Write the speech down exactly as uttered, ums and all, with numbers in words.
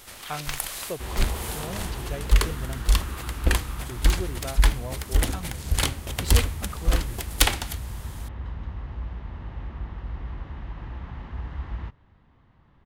आं स्टभखौ न'आव थिंजाय दोनबोनांगौ जुदि बोरैबा न'आव अर नाङो बिसोर आंखौ रायगोन।